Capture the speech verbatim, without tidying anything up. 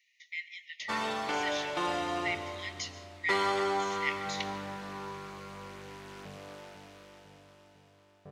and in the terminal position, they blunt, round snout.